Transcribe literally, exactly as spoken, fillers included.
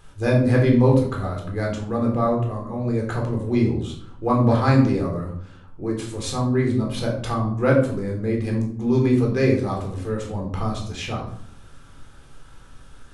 Then heavy motor cars began to run about on only a couple of wheels, one behind the other, which for some reason upset Tom dreadfully and made him gloomy for days after the first one passed the shop.